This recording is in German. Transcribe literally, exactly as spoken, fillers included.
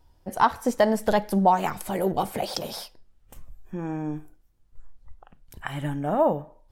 Jetzt achtzig, dann ist direkt so, boah, ja, voll oberflächlich. Hm. I don't know.